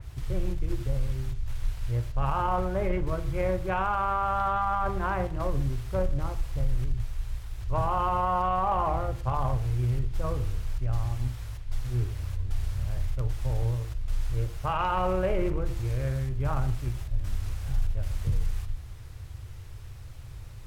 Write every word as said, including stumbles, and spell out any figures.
Thing today. If Ali was here, John, I know you could not stay. For Polly is so rich, John, you are so poor. If Polly was here, John, she'd